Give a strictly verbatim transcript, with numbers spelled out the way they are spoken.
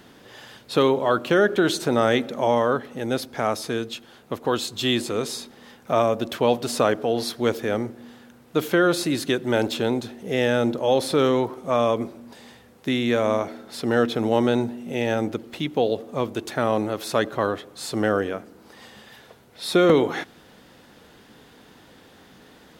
So our characters tonight are, in this passage, of course, Jesus, uh, the twelve disciples with him. The Pharisees get mentioned, and also um, the uh, Samaritan woman and the people of the town of Sychar, Samaria. So,